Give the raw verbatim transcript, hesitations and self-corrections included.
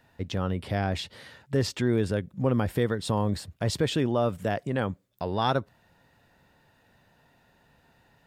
Johnny Cash. This, Drew, is a, one of my favorite songs. I especially love that, you know, a lot of